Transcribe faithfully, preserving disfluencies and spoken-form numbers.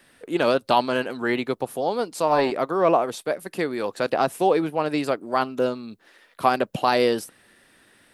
you know, a dominant and really good performance. I, I grew a lot of respect for Kyrgios because I, I thought he was one of these like random kind of players